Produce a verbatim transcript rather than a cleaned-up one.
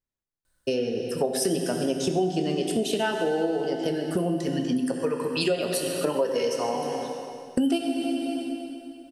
예, 그거 없으니까 그냥 기본 기능에 충실하고 그냥 되면 그런 되면 되니까 별로 그 미련이 없으니까 그런 거에 대해서. 근데